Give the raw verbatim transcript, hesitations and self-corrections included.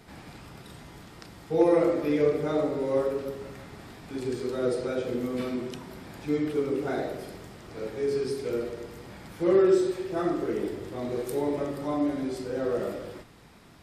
For the Ocala Board, this is a very special moment due to the fact that this is the first country from the former communist era